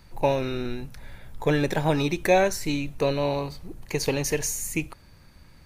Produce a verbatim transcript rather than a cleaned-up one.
con, con letras oníricas y tonos que suelen ser psic